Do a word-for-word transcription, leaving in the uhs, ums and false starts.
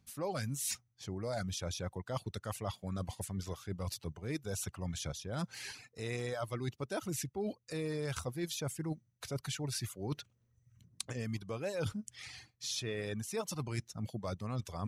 פלורנס, שהוא לא היה משעשע כל כך, הוא תקף לאחרונה בחוף המזרחי בארצות הברית, זה עסק לא משעשע, אבל הוא התפתח לסיפור חביב שאפילו קצת קשור לספרות, מתברר שנשיא ארצות הברית המכובד, דונלד טראמפ,